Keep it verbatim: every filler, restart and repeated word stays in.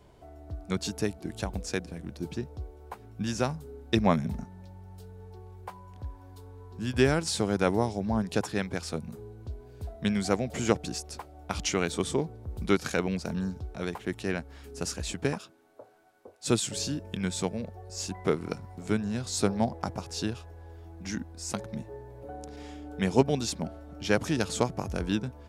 Nautitech de quarante-sept virgule deux pieds, Lisa et moi-même. L'idéal serait d'avoir au moins une quatrième personne. Mais nous avons plusieurs pistes. Arthur et Soso, deux très bons amis avec lesquels ça serait super. Seul souci, ils ne sauront s'ils peuvent venir seulement à partir du cinq mai. Mes rebondissements. J'ai appris hier soir par David